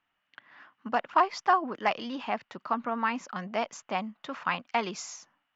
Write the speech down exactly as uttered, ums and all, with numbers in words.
But Five Star would likely have to compromise on that stand to find Alice.